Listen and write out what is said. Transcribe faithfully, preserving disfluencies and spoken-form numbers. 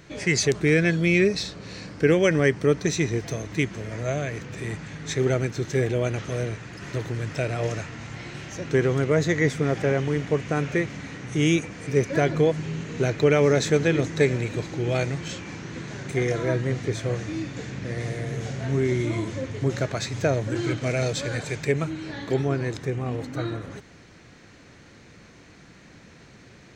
Sí, se pide en el MIDES, pero bueno, hay prótesis de todo tipo, ¿verdad? Este, seguramente ustedes lo van a poder documentar ahora. Pero me parece que es una tarea muy importante y destaco la colaboración de los técnicos cubanos, que realmente son eh, muy, muy capacitados, muy preparados en este tema, como en el tema oftalmológico.